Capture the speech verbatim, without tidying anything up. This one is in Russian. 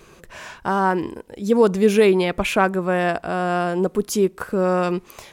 его движение пошаговое на пути к